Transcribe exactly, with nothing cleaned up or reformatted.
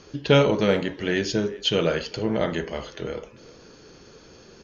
Gitter oder ein Gebläse zur Erleichterung angebracht werden.